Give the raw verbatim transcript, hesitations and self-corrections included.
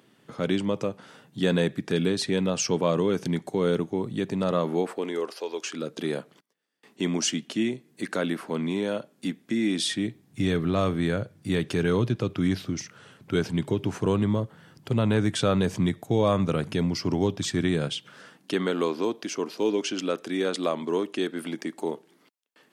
χαρίσματα για να επιτελέσει ένα σοβαρό εθνικό έργο για την αραβόφωνη ορθόδοξη λατρεία. Η μουσική, η καλυφωνία, η ποίηση, η ευλάβεια, η ακεραιότητα του ήθους, το εθνικό του φρόνημα τον ανέδειξαν εθνικό άνδρα και μουσουργό της Συρίας και μελωδό της ορθόδοξης λατρείας λαμπρό και επιβλητικό.